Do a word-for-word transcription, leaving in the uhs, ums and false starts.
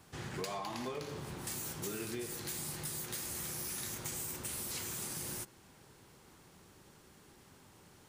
Rumble, a little bit.